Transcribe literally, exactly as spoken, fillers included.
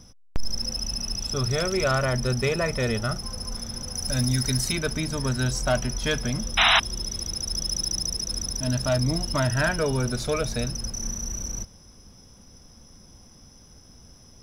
So here we are at the daylight arena, and you can see the piezo buzzer started chirping. And if I move my hand over the solar cell,